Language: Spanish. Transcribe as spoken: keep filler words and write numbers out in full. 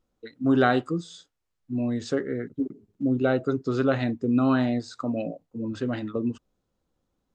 eh, muy laicos, muy, se- eh, muy laicos, entonces la gente no es como, como uno se imagina los musulmanes.